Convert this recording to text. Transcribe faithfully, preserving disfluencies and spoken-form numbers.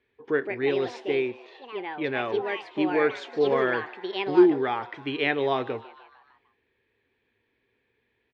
corporate real estate, you know, you know, he works for, he works for Blue Rock, the analog, Blue Rock, the analog of